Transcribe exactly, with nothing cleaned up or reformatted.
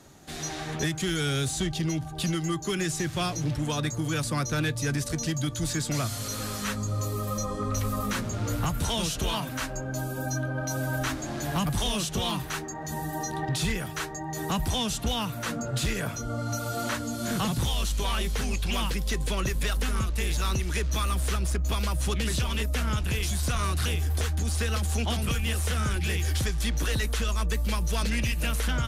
Et que euh, ceux qui, n'ont, qui ne me connaissaient pas vont pouvoir découvrir sur internet. Il y a des street clips de tous ces sons-là. Approche-toi. Approche-toi. Dire. Approche-toi. Dire. Approche-toi, écoute-moi, briquet devant les verres teintés. Je ranimerai pas la flamme, c'est pas ma faute, mais, mais j'en éteindrai. Je suis cintré, trop poussé l'enfant en venir cingler. Je fais vibrer les cœurs avec ma voix munie d'un sein.